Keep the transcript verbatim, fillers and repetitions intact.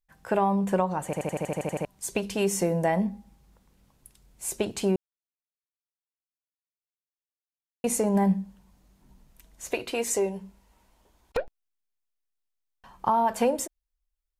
그럼 들어가세요. Speak to you soon then. Speak to you soon then. Speak to you soon. 아, 제임스